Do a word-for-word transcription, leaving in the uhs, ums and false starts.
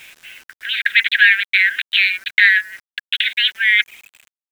musical repertoire with them, and um, because they were